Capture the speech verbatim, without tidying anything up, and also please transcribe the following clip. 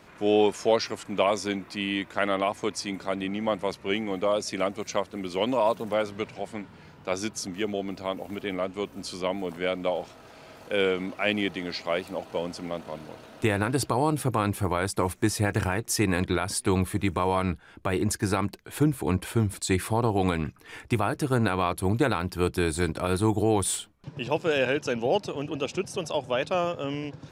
wo Vorschriften da sind, die keiner nachvollziehen kann, die niemand was bringen. Und da ist die Landwirtschaft in besonderer Art und Weise betroffen. Da sitzen wir momentan auch mit den Landwirten zusammen und werden da auch ähm, einige Dinge streichen, auch bei uns im Land Brandenburg. Der Landesbauernverband verweist auf bisher dreizehn Entlastungen für die Bauern bei insgesamt fünfundfünfzig Forderungen. Die weiteren Erwartungen der Landwirte sind also groß. Ich hoffe, er hält sein Wort und unterstützt uns auch weiter.